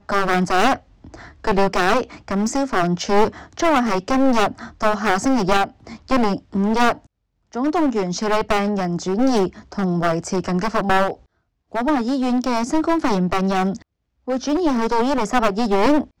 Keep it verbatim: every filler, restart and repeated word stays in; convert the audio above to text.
個患者。據了解，咁消防處將會喺今日到下星期日一連五日總動員處理病人轉移同維持緊急服務。廣華醫院嘅新冠肺炎病人會轉移去到伊利沙伯醫院，